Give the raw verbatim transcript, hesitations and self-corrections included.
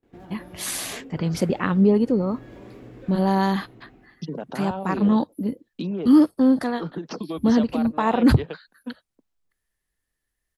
Ya, gak ada yang bisa diambil gitu loh. Malah Nggak kayak tahu ya. Parno. Iya. Uh, uh, kalau malah bikin Parno.